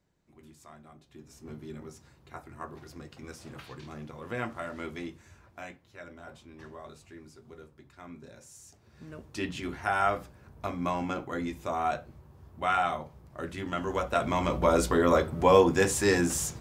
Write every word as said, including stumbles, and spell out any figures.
When you signed on to do this movie, and it was Catherine Hardwicke was making this, you know, forty million dollar vampire movie, I can't imagine in your wildest dreams it would have become this. Nope. Did you have a moment where you thought, wow, or do you remember what that moment was where you're like, whoa, this is